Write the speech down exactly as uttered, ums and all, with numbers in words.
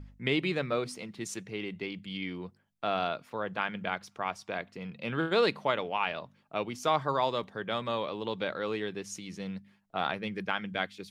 maybe the most anticipated debut uh, for a Diamondbacks prospect in, in really quite a while. Uh, we saw Geraldo Perdomo a little bit earlier this season. Uh, I think the Diamondbacks just